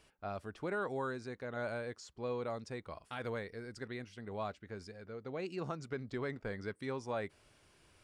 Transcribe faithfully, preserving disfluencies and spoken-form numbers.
uh, for Twitter, or is it going to uh, explode on takeoff? Either way, it's going to be interesting to watch, because the, the way Elon's been doing things, it feels like